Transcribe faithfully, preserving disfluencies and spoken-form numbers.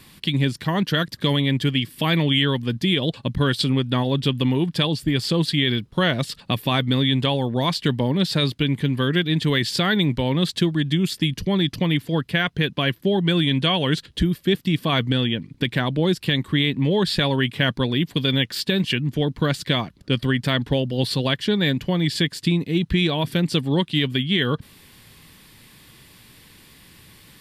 making his contract going into the final year of the deal. A person with knowledge of the move tells the Associated Press a five million dollars roster bonus has been converted into a signing bonus to reduce the twenty twenty-four cap hit by four million dollars to fifty-five million dollars. The Cowboys can create more salary cap relief with an extension for Prescott. The three-time Pro Bowl selection and twenty sixteen A P Offensive Rookie of the Year